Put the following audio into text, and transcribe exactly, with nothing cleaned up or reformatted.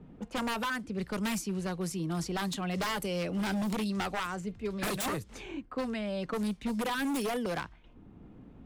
portiamo avanti, perché ormai si usa così, no? Si lanciano le date un anno prima quasi, più o meno, eh, certo. come, come i più grandi. E allora